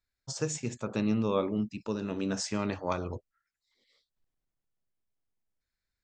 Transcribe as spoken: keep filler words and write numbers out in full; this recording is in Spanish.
No sé si está teniendo algún tipo de nominaciones o algo.